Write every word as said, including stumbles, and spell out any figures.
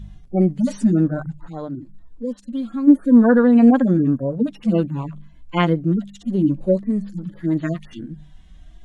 then this member of Parliament was to be hung for murdering another member, which, no doubt, added much to the importance of the transaction.